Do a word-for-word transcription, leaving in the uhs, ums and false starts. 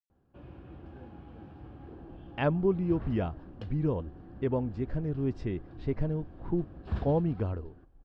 Amblyopia বিরল এবং যেখানে রয়েছে সেখানেও খুব কমই গাঢ়।